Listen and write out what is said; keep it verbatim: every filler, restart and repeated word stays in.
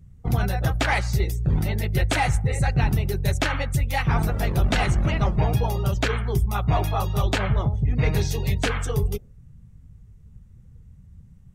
One of the freshest, and if you test this, I got niggas that's coming to your house to make a mess. Quick, no boom boom, no screws loose, my popo go boom boom. You niggas shooting two twos.